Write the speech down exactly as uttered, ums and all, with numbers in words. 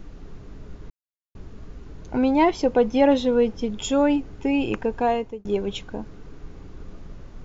У меня все поддерживаете Джой, ты и какая-то девочка.